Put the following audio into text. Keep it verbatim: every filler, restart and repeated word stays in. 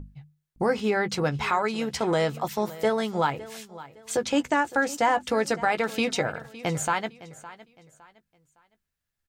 We're here to empower you to live a fulfilling life. So take that first step towards a brighter future and sign up.